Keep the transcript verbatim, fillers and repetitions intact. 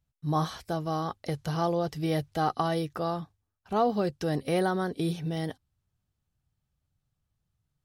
Mahtavaa, että haluat viettää aikaa rauhoittuen elämän ihmeen